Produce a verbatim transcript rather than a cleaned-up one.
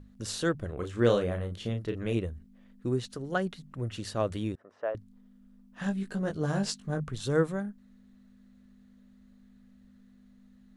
The serpent was really an enchanted maiden, who was delighted when she saw the youth, and said, "Have you come at last, my preserver?"